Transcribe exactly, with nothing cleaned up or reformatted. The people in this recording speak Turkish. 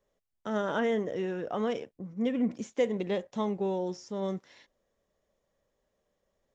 Aa, aynen e, ama ne bileyim istedim bile tango olsun.